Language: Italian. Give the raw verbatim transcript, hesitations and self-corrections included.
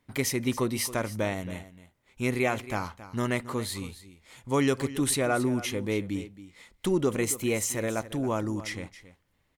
Anche se dico di star bene, in realtà non è così. Voglio che tu sia la luce, baby. Tu dovresti essere la tua luce.